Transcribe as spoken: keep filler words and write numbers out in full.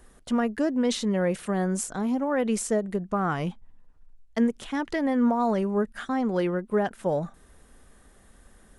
To my good missionary friends I had already said goodbye, and the captain and Molly were kindly regretful.